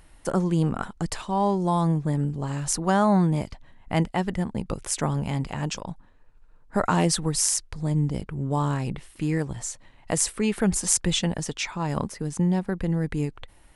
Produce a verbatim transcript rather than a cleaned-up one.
Alima, a tall, long-limbed lass, well-knit, and evidently both strong and agile. Her eyes were splendid, wide, fearless, as free from suspicion as a child's who has never been rebuked.